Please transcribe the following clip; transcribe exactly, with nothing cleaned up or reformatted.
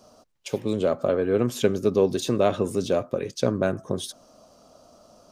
Çok uzun cevaplar veriyorum. Süremiz de dolduğu için daha hızlı cevaplara geçeceğim. Ben konuştum.